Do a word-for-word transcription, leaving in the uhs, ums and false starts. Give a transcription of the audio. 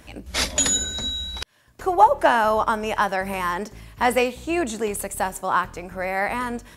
Cuoco, on the other hand, has a hugely successful acting career and